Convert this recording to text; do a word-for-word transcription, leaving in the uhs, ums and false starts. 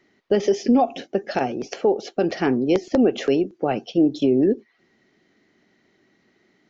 This is not the case for spontaneous symmetry breaking U.